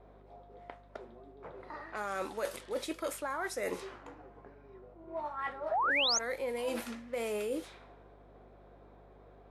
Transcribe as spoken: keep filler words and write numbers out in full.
Um, what what you put flowers in? Water. Water in a vase.